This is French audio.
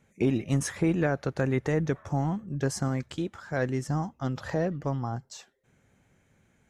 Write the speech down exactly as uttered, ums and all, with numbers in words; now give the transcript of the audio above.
Il inscrit la totalité des points de son équipe réalisant un très bon match.